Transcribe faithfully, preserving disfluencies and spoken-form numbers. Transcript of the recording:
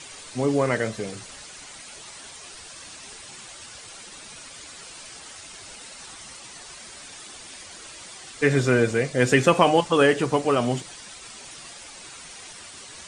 Muy buena canción. Sí, sí, sí, sí. Eh, Se hizo famoso, de hecho, fue por la música.